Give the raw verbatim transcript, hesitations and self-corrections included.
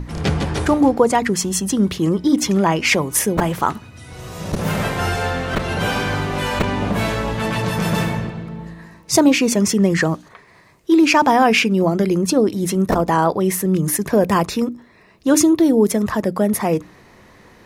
中国国家主席习近平疫情来首次外访。下面是详细内容。伊丽莎白二世女王的灵柩已经到达威斯敏斯特大厅，游行队伍将她的棺材